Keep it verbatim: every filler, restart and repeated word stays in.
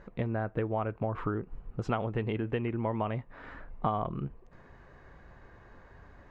in that they wanted more fruit. That's not what they needed. They needed more money. Um,